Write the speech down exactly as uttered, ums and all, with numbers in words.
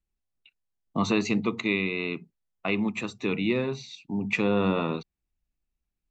No sé, siento que hay muchas teorías, muchas,